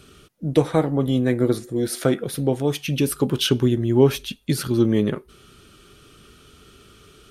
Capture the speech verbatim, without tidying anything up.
Do harmonijnego rozwoju swej osobowości dziecko potrzebuje miłości i zrozumienia